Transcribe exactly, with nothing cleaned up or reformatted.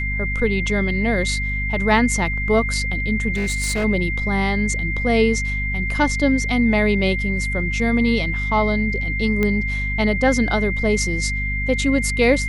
her pretty German nurse, had ransacked books and introduced so many plans and plays and customs and merrymakings from Germany and Holland and England and a dozen other places that you would scarcely